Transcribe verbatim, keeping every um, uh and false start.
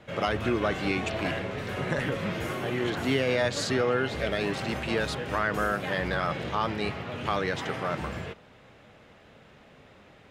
But I do like the H P. I use D A S sealers and I use D P S primer and uh, Omni polyester primer.